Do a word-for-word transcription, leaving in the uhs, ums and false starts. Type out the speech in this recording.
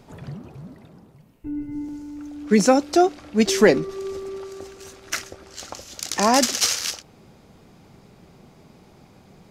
Risotto with shrimp. Add